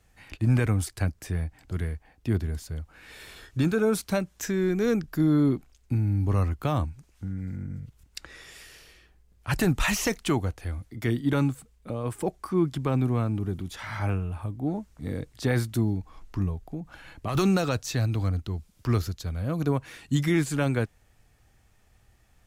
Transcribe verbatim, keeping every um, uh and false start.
린다 론스타트의 노래 띄워드렸어요. 린다 론스타트는 그 음, 뭐라 그럴까 음, 하여튼 팔색조 같아요. 그러니까 이런 어, 포크 기반으로 한 노래도 잘 하고 예, 재즈도 불렀고 마돈나 같이 한동안은 또 불렀었잖아요. 근데 뭐 이글스랑 같이